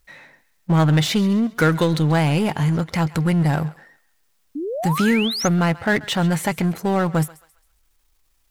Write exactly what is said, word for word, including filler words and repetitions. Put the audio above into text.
While the machine gurgled away, I looked out the window. The view from my perch on the second floor was